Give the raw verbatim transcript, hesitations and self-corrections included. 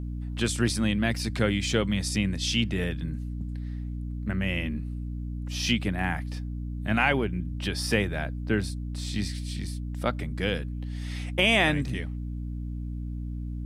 just recently in Mexico, you showed me a scene that she did, and I mean, she can act. And I wouldn't just say that. There's she's she's fucking good. And Thank you.